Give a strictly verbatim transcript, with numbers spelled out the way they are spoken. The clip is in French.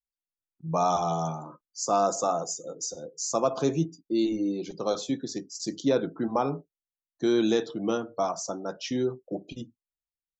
bah, ça, ça, ça, ça, ça va très vite. Et je te rassure que c'est ce qu'il y a de plus mal que l'être humain, par sa nature, copie.